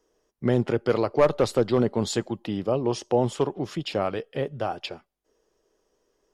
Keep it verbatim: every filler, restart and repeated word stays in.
Mentre per la quarta stagione consecutiva lo sponsor ufficiale è Dacia.